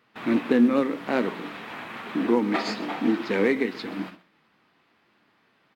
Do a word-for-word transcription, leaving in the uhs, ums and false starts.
Tenor Aro Gómez, Michavegacho.